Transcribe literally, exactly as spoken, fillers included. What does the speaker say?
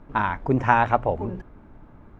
อ่าคุณทาครับผม